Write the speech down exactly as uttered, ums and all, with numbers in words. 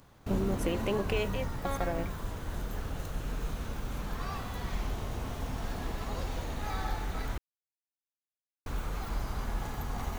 No sé, tengo que pasar a ver.